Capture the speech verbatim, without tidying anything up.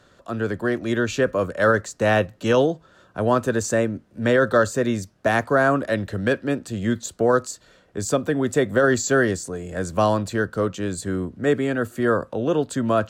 Under the great leadership of Eric's dad, Gil, I wanted to say Mayor Garcetti's background and commitment to youth sports is something we take very seriously as volunteer coaches who maybe interfere a little too much